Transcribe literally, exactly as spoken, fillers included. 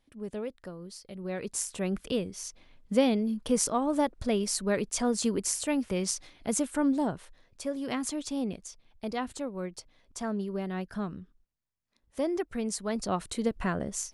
whither it goes and where its strength is. Then kiss all that place where it tells you its strength is, as if from love, till you ascertain it, and afterward tell me when I come." Then the prince went off to the palace.